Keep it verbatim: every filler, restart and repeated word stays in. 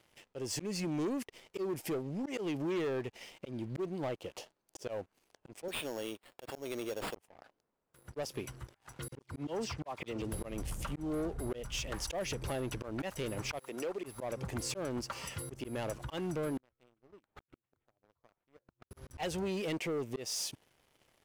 But as soon as you moved, it would feel really weird, and you wouldn't like it. So, unfortunately, that's only going to get us so far. Recipe. Most rocket engines running fuel-rich and Starship planning to burn methane, I'm shocked that nobody has brought up concerns with the amount of unburned methane released. As we enter this